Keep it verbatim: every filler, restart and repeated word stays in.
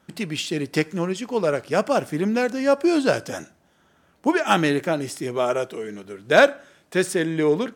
Bu tip işleri teknolojik olarak yapar. Filmlerde yapıyor zaten. Bu bir Amerikan istihbarat oyunudur der. Teselli olur.